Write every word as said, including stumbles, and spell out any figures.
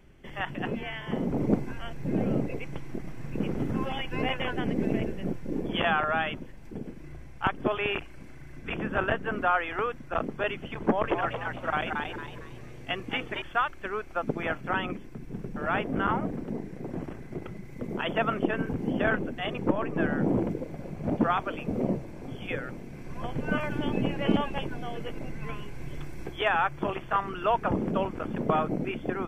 Yeah. It's, it's going better than expected. Yeah, right. Actually, this is a legendary route that very few foreigners have tried. And this exact route that we are trying right now, I haven't heard any foreigner traveling here. Of course, only the locals know the good route. Yeah, actually some locals told us about this route.